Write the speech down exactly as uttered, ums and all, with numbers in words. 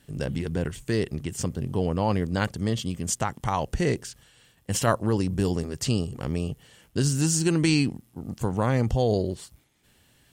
That'd be a better fit and get something going on here. Not to mention you can stockpile picks and start really building the team. I mean, this is this is going to be, for Ryan Poles,